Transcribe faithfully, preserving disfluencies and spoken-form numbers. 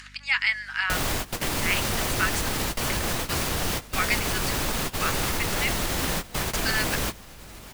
Ich bin ja ein ähm, Bereich der Zwangsverständigung, was Organisation und Ordnung betrifft. Äh,